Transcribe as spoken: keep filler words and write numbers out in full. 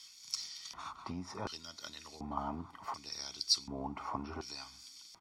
Dies erinnert an den Roman Von der Erde zum Mond von Jules Verne.